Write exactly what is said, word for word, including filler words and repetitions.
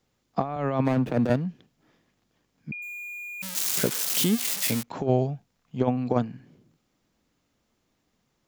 R. Ramanathan, Key, and Koh Yong Guan.